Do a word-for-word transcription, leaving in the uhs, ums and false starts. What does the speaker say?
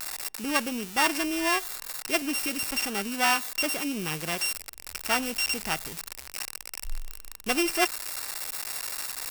Byłoby mi bardzo miło, jakbyś kiedyś postanowiła coś o nim nagrać. Koniec cytatu. No więc to